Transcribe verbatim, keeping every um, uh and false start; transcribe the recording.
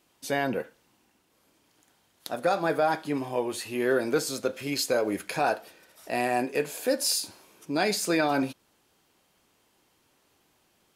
sander. I've got my vacuum hose here, and this is the piece that we've cut, and it fits nicely on here.